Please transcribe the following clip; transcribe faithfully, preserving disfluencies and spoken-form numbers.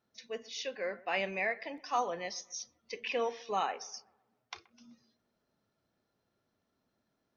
with sugar by American colonists to kill flies.